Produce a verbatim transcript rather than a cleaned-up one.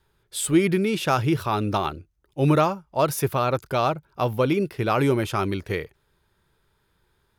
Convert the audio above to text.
سویڈنی شاہی خاندان، امراء اور سفارتکار اولین کھلاڑیوں میں شامل تھے۔